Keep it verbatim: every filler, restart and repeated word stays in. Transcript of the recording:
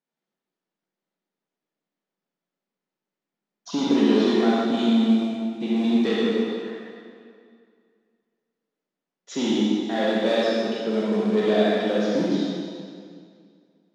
Sí, pero yo soy más team, team Nintendo. Sí, ahorita hace poquito me compré la, la Switch